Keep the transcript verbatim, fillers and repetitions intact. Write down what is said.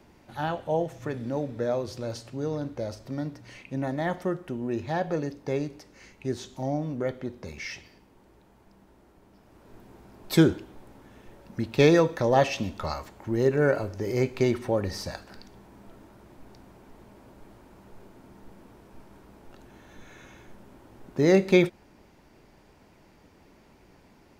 Alfred Nobel's last will and testament in an effort to rehabilitate his own reputation. Two. Mikhail Kalashnikov, creator of the A K forty-seven. The A K